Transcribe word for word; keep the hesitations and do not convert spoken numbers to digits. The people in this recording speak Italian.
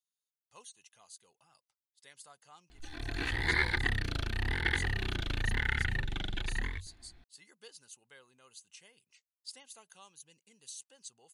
Postage costs go up. Stamps dot com gives you services, so your business will barely notice the change. Stamps dot com has been indispensable